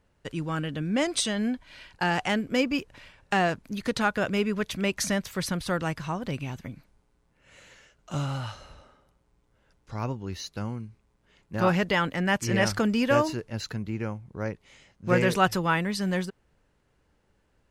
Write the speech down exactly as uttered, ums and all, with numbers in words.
that you wanted to mention, uh, and maybe uh, you could talk about maybe which makes sense for some sort of like a holiday gathering. Uh, probably Stone. Now, go ahead down, and that's yeah, in Escondido? That's Escondido, right. Where they, there's lots of wineries, and there's...